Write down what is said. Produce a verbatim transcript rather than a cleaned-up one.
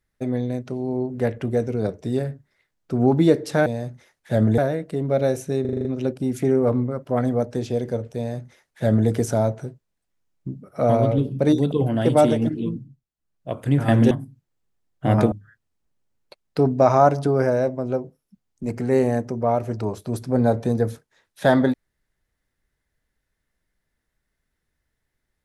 मिलने तो वो गेट टुगेदर हो जाती है। तो वो भी अच्छा है। फैमिली है कई बार ऐसे, मतलब कि फिर हम पुरानी बातें शेयर करते हैं फैमिली के साथ। हाँ आ, पर मतलब ये वो तो होना के ही बाद चाहिए, है कि मतलब अपनी हाँ फैमिली ना। हाँ तो हाँ, तो बाहर जो है मतलब निकले हैं तो बाहर फिर दोस्त दोस्त बन जाते हैं जब फैमिली